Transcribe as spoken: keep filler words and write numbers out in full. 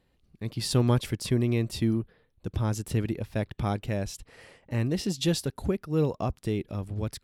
Thank you so much for tuning into the Positivity Effect podcast. And this is just a quick little update of what's